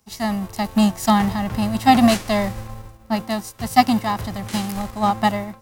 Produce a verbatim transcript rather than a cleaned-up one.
teach them techniques on how to paint. We try to make their, like the, the second draft of their painting look a lot better.